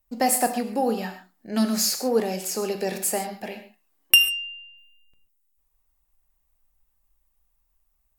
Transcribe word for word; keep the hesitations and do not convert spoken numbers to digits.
Tempesta più buia, non oscura il sole per sempre.